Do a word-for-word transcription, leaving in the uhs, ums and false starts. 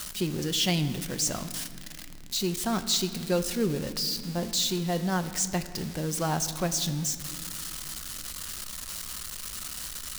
She was ashamed of herself. She thought she could go through with it, but she had not expected those last questions.